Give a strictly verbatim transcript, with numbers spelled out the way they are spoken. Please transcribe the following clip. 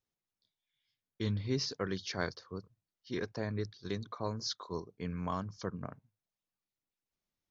In his early childhood, he attended Lincoln School in Mount Vernon.